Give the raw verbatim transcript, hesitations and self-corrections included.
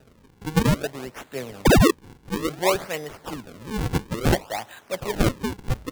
Remember the experience. Your boyfriend is cheating. You get that. But you